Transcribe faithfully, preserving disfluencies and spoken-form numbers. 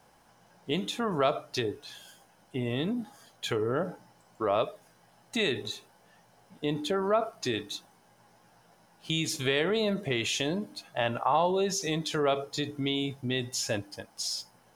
Interrupted. In-ter-rupt-did. Interrupted. He's very impatient and always interrupted me mid-sentence.